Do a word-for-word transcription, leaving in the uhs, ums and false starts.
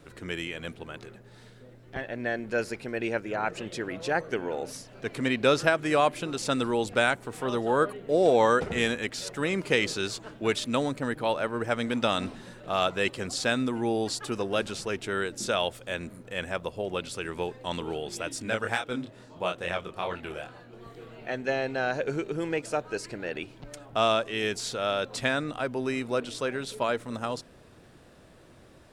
committee and implemented. And then does the committee have the option to reject the rules? The committee does have the option to send the rules back for further work, or in extreme cases, which no one can recall ever having been done, uh, they can send the rules to the legislature itself and, and have the whole legislature vote on the rules. That's never happened, but they have the power to do that. And then uh, who, who makes up this committee? Uh, it's uh, ten, I believe, legislators, five from the House.